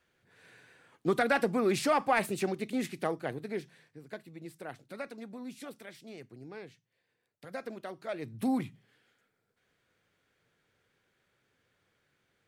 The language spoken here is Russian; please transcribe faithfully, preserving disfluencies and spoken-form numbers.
Но тогда-то было еще опаснее, чем эти книжки толкать. Вот ты говоришь, как тебе не страшно? Тогда-то мне было еще страшнее, понимаешь? Тогда-то мы толкали дурь.